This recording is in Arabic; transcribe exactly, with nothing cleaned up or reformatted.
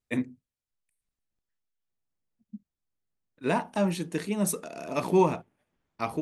إن- لا مش التخينة، ص- اخوها.